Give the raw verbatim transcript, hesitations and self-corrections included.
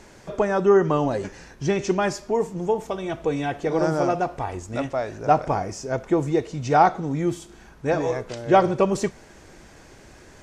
Apanhar do irmão aí. Gente, mas por, não vamos falar em apanhar aqui, agora não, vamos não. falar da paz, né? Da paz. Da, da paz. paz. É porque eu vi aqui Diácono Wilson, né? Diácono, Diácono, então você...